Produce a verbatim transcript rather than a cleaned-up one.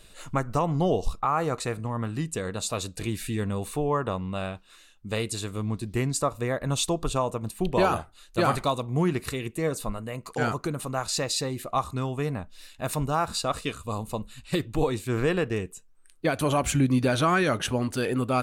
Maar dan nog, Ajax heeft normaliter, dan staan ze drie vier nul voor, dan uh, weten ze, we moeten dinsdag weer, en dan stoppen ze altijd met voetballen. Ja, dan ja. word ik altijd moeilijk geïrriteerd van. Dan denk ik, oh, ja. we kunnen vandaag zes, zeven, acht nul winnen. En vandaag zag je gewoon van, hey boys, we willen dit. Ja, het was absoluut niet des Ajax, want uh, inderdaad,